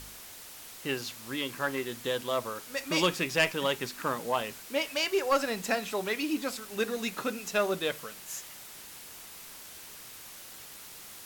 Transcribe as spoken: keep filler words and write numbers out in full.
his reincarnated dead lover, Ma- who looks exactly like his current wife. May- maybe it wasn't intentional. Maybe he just literally couldn't tell the difference.